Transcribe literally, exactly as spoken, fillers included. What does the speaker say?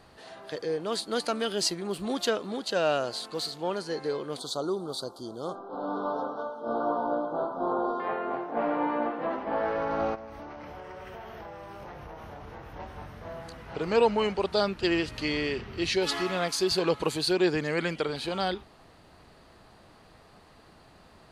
Eh, nós, nós também recebemos mucha, muitas coisas boas de, de nossos alunos aqui, não? Primero, muy importante es que ellos tienen acceso a los profesores de nivel internacional.